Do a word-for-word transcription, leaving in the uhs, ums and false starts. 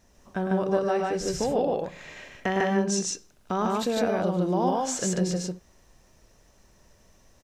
and what their life is for. And after a lot of loss and disappointment,